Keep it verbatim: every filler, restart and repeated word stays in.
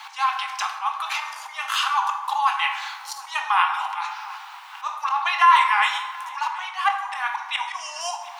ยากเย็นจัดวะก็แค่เคลี้ยงข้าวก้อนเนี่ยเคลี้ยงมาเนอะปะแล้วกูรับไม่ได้ไงกูรับไม่ได้กูแดกก๋วยเตี๋ยวอยู่